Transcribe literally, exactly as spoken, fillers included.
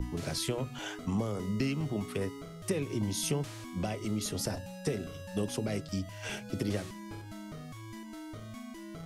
communication mandé pour me faire telle émission, bah émission ça telle. Donc son bail qui qui est déjà